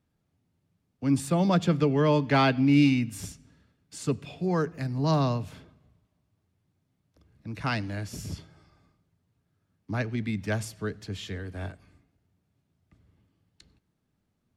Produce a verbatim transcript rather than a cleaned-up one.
When so much of the world God needs support and love and kindness, might we be desperate to share that?